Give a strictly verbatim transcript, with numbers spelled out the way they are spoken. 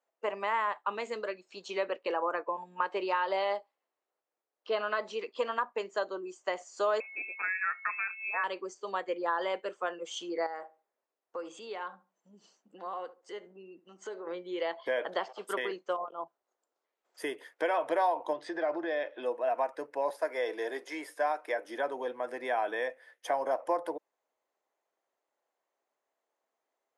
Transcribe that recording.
per me, a me sembra difficile perché lavora con un materiale che non ha, gir- che non ha pensato lui stesso e creare questo materiale per farne uscire poesia, no, cioè, non so come dire, certo, a darci proprio sì. il tono. Sì, però, però considera pure lo, la parte opposta, che il regista che ha girato quel materiale c'ha un rapporto con